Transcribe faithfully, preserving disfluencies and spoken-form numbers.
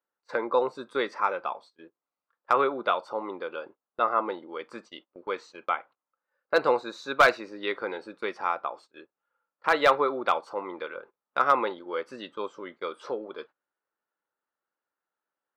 成功是最差的导师，他会误导聪明的人，让他们以为自己不会失败。但同时，失败其实也可能是最差的导师，他一样会误导聪明的人，让他们以为自己做出一个错误的